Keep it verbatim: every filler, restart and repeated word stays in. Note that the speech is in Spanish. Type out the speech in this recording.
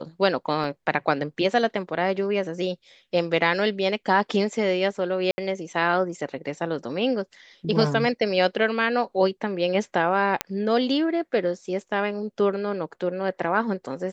bueno, con- para cuando empieza la temporada de lluvias así, en verano él viene cada quince días, solo viernes y sábados y se regresa los domingos. Y Wow. justamente mi otro hermano hoy también estaba, no libre, pero sí estaba en un turno nocturno de trabajo, entonces